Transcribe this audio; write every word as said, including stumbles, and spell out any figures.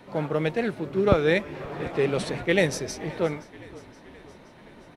comprometer el futuro de este, los esquelenses. Esto